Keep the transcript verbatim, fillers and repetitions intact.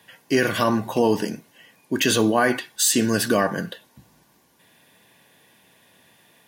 Irham clothing, which is a white, seamless garment.